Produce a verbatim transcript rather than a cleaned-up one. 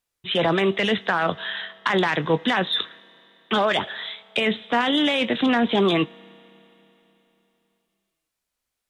financieramente el Estado a largo plazo. Ahora, esta ley de financiamiento